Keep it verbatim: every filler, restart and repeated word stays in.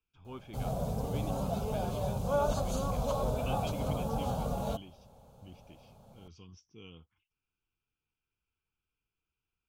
Häufiger. Zu wenig Management, das ist wichtiger. Nachhaltige Finanzierung ist natürlich wichtig. Äh, sonst äh,